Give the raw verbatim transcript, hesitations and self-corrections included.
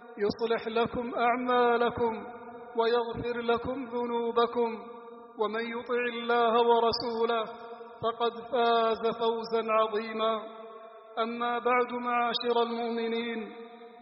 يصلح لكم أعمالكم ويغفر لكم ذنوبكم ومن يطع الله ورسوله فقد فاز فوزا عظيما. أما بعد معاشر المؤمنين،